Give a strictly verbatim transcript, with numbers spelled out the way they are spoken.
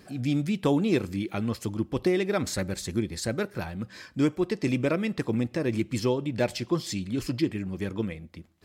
Vi invito a unirvi al nostro gruppo Telegram Cyber Security e Cybercrime, dove potete liberamente commentare gli episodi, darci consigli o suggerire nuovi argomenti.